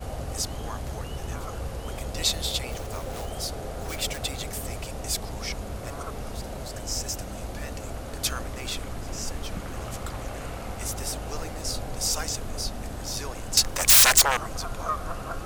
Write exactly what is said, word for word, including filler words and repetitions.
is more important than ever. When conditions change without notice, quick strategic thinking is crucial, and when obstacles consistently impending, determination is essential in overcoming them. It's this willingness, decisiveness, and resilience that sets Marines apart.